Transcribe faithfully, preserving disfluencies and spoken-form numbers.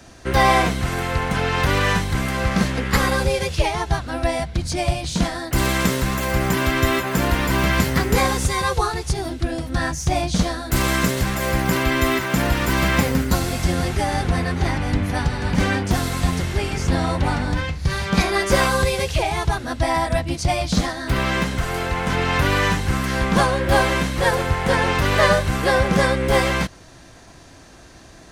And I don't even care about my reputation. I never said I wanted to improve my station. And I'm only doing good when I'm having fun. And I don't have to please no one. And I don't even care about my bad reputation. Oh no, no, no, no, no, no, no.